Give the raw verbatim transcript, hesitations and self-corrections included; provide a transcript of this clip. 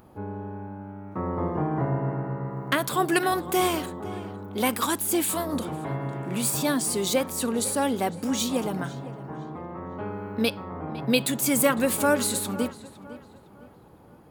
Un tremblement de terre! La grotte s'effondre. Lucien se jette sur le sol, la bougie à la main. Mais, mais toutes ces herbes folles, ce sont des...